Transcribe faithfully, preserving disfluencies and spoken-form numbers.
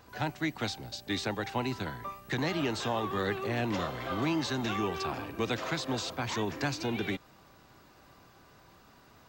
Country Christmas, December twenty-third. Canadian songbird Anne Murray rings in the Yuletide with a Christmas special destined to be